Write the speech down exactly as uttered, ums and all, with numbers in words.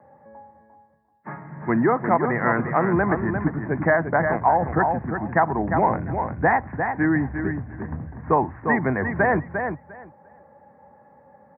When your company earns unlimited two percent cash back on all purchases from Capital One, that's serious. So, Stephen, if San...